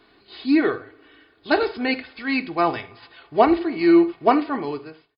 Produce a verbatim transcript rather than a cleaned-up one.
Here, let us make three dwellings, one for you, one for Moses,